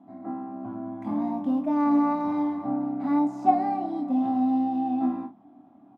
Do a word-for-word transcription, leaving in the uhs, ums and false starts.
影がはしゃいで